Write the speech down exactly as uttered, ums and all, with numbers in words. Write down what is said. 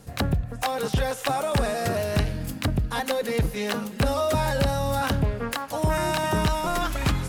All the stress far away. I know they feel lower, lower. Oh,